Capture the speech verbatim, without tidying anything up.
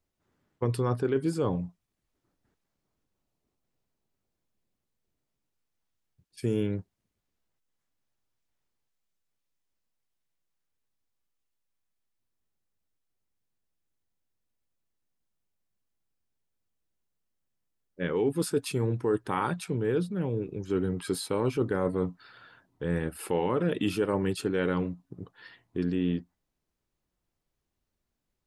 quanto na televisão. Sim, é, ou você tinha um portátil mesmo, né, um, um videogame que você só jogava é, fora, e geralmente ele era um, ele